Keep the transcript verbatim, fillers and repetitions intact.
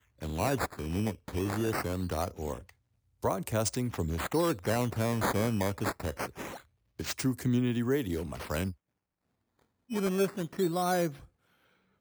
and live streaming at K Z S M dot org. Broadcasting from historic downtown San Marcos, Texas. It's true community radio, my friend. You've been listening to live